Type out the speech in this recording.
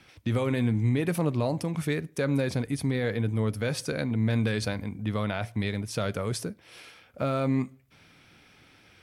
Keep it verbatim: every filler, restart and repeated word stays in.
Die wonen in het midden van het land ongeveer. De Temne zijn iets meer in het noordwesten. En de Mende zijn, die wonen eigenlijk meer in het zuidoosten. Um,